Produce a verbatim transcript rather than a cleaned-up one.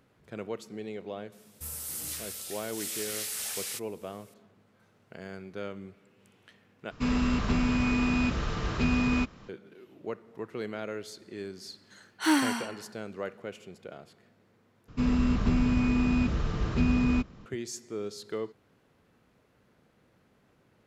kind of what's the meaning of life? Like, why are we here? What's it all about? And um, now, what, what really matters is trying to understand the right questions to ask. Increase the scope